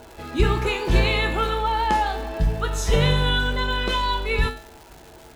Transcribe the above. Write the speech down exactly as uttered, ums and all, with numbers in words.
You can give her the world, but she'll never love you.